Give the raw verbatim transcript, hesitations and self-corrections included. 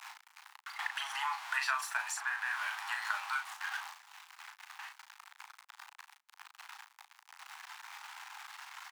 Bildiğim beş altı tanesi B B verdi. Geri kalan da